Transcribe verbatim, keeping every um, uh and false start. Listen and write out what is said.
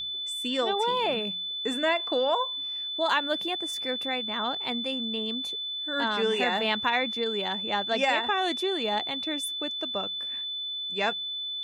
SEAL no team. Way. Isn't that cool? Well, I'm looking at the script right now, and they named her um, Julia. Her vampire Julia. Yeah, like yeah. Vampire Julia enters with the book. Yep.